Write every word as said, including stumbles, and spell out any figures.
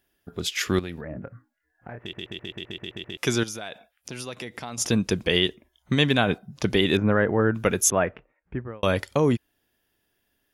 was truly random. Because there's that, there's like a constant debate. Maybe not a debate isn't the right word, but it's like people are like, oh,